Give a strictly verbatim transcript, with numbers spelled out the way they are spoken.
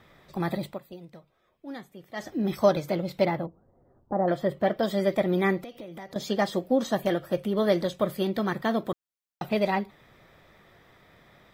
tres coma tres por ciento, unas cifras mejores de lo esperado. Para los expertos es determinante que el dato siga su curso hacia el objetivo del dos por ciento marcado por la Federal